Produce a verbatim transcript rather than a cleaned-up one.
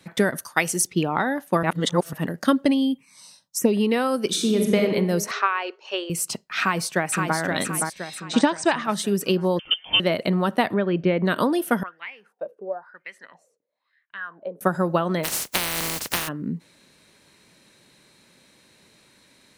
director of crisis P R for a Fortune five hundred company. So you know that she has been in those high-paced, high-stress high environments. Stress, high stress she environments. talks about how she was able to pivot and what that really did, not only for her life, but for her business um, and for her wellness. And um,